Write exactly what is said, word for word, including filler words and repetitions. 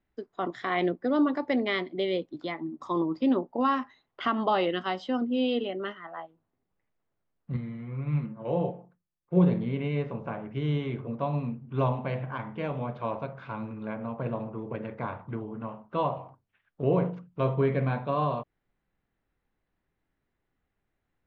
สึกผ่อนคลายหนูก็ว่ามันก็เป็นงานอดิเรกอีกอย่างหนึ่งของหนูที่หนูก็ว่าทำบ่อยอยู่นะคะช่วงที่เรียนมหาลัยอืมโอ้พูดอย่างนี้นี่สงสัยพี่คงต้องลองไปอ่างแก้วมอชอสักครั้งหนึ่งแล้วเนาะไปลองดูบรรยากาศดูเนาะก็โอ้ยเราคุยกันมาก็